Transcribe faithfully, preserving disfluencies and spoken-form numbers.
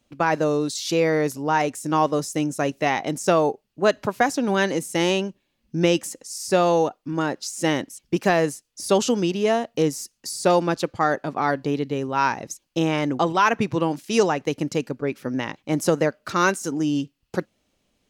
by those shares, likes, and all those things like that. And so what Professor Nguyen is saying makes so much sense because social media is so much a part of our day-to-day lives. And a lot of people don't feel like they can take a break from that. And so they're constantly